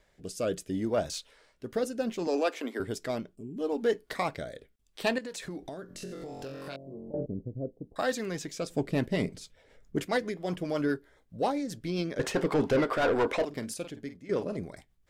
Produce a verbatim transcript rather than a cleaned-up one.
Besides the U S, the presidential election here has gone a little bit cockeyed. Candidates who aren't typical Democrats have had surprisingly successful campaigns, which might lead one to wonder, why is being a typical Democrat or Republican such a big deal anyway?